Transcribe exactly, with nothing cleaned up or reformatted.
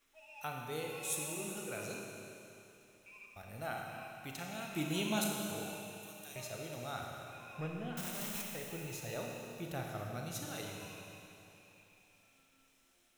आं बे सुबुरुन होग्राजों, मानोना बिथाङा बिनि मासुलखौ हिसाबै नङा, मोननो हानाय फिथाइफोरनि सायाव बिथा खालामनानैसो लायोमोन।